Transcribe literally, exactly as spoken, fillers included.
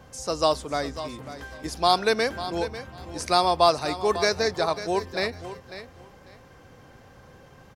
सजा सुनाई थी। इस मामले में वो इस्लामाबाद हाईकोर्ट गए थे, जहां कोर्ट ने